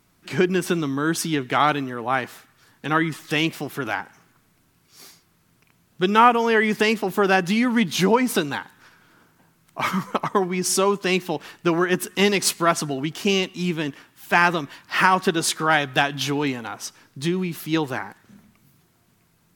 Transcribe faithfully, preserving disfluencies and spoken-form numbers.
goodness and the mercy of God in your life? And are you thankful for that? But not only are you thankful for that, do you rejoice in that? Are we so thankful that we're, it's inexpressible? We can't even fathom how to describe that joy in us. Do we feel that?